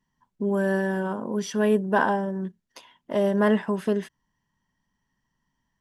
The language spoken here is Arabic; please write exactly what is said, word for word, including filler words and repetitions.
و وشوية بقى آآ ملح وفلفل.